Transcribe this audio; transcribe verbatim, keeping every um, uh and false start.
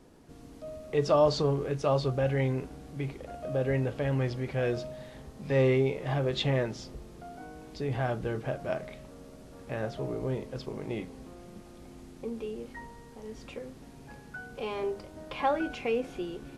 it's also it's also bettering bettering the families because they have a chance to have their pet back, and that's what we, we that's what we need. Indeed, that is true. And Kelly Tracy